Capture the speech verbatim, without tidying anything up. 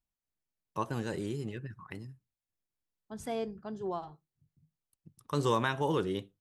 Có cần gợi ý thì nhớ phải hỏi nhé. Con sên, con rùa. Con rùa mang gỗ kiểu gì?